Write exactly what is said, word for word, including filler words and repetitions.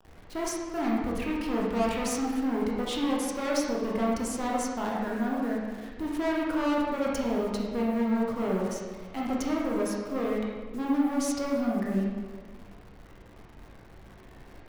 Just then Petruchio brought her some food, but she had scarcely begun to satisfy her hunger before he called for a tailor to bring her new clothes, and the tailor was cleared, leaving her still hungry.